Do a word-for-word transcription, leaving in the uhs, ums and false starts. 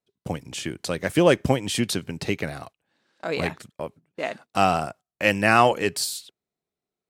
point and shoots. Like I feel like point and shoots have been taken out. Oh yeah, like, dead. Uh, and now it's